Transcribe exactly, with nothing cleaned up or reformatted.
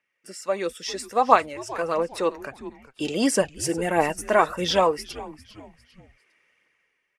за свое существование, сказала тетка. И Лиза, замирая от страха и жалости,